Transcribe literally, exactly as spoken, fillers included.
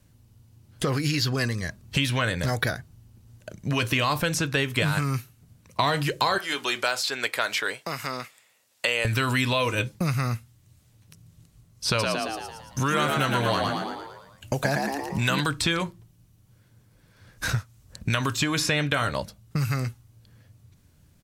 So he's winning it. He's winning it. Okay. With the offense that they've got, mm-hmm. argu- arguably best in the country, uh-huh. and they're reloaded. Mm-hmm. So, so, so, so Rudolph number, number one. one. Okay. Number two. Number two is Sam Darnold. Mm-hmm.